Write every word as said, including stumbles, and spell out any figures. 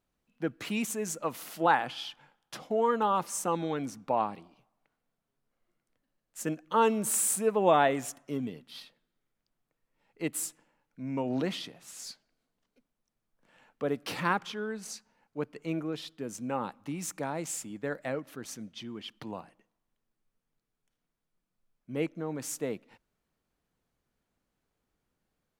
the pieces of flesh torn off someone's body. It's an uncivilized image. It's malicious. But it captures what the English does not. These guys see they're out for some Jewish blood. Make no mistake.